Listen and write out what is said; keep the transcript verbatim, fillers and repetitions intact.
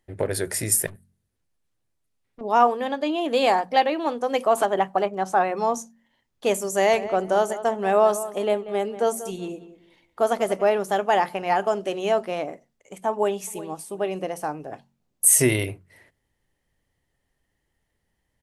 por eso existen. Wow, no, no tenía idea. Claro, hay un montón de cosas de las cuales no sabemos que suceden con todos estos nuevos elementos y cosas que se pueden usar para generar contenido que están buenísimos, súper interesante. Sí,